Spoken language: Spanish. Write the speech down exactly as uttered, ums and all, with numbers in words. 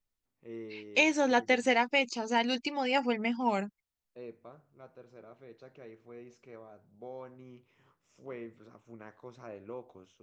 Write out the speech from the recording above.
Eh, Eso es la y tercera fecha, o sea, el último día fue el mejor. Epa, la tercera fecha que ahí fue disque Bad Bunny, fue, o sea, fue una cosa de locos.